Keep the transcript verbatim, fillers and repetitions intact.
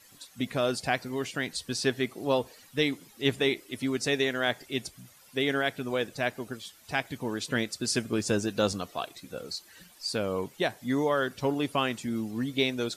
because tactical restraint specific. Well, they if they if you would say they interact, it's they interact in the way that tactical tactical restraint specifically says it doesn't apply to those. So yeah, you are totally fine to regain those